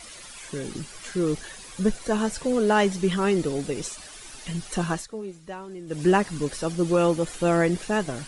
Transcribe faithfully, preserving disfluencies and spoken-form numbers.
True, true. But Tarascon lies behind all this, and Tarascon is down in the black books of the world of fur and feather.